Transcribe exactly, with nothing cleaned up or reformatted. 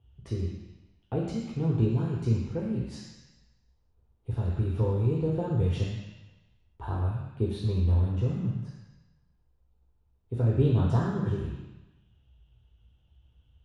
T. I take no delight in praise. If I be void of ambition, power gives me no enjoyment. If I be not angry,